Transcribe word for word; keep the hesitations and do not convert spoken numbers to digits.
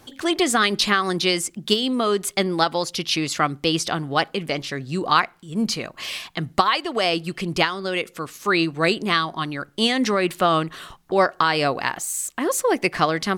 Uniquely designed challenges, game modes, and levels to choose from based on what adventure you are into. And by the way, you can download it for free right now on your Android phone or iOS. I also like the color template.